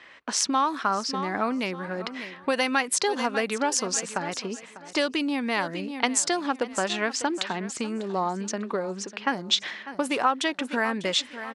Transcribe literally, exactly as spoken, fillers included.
A small house small in their own neighborhood, where they might still have Lady Russell's society, still be near Mary, and still have the pleasure of sometimes seeing the lawns and groves of Kellynch, was the object of her ambition.